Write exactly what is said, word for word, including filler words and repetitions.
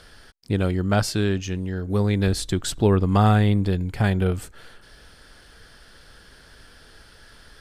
you know, your message and your willingness to explore the mind and kind of